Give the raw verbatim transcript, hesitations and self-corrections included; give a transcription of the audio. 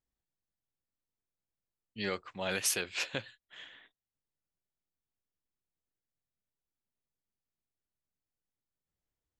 Yok maalesef.